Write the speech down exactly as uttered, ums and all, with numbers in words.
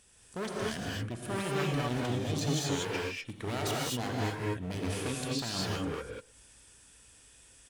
First, before he went down to use his search, he grasped the marker and made a faint sound with it.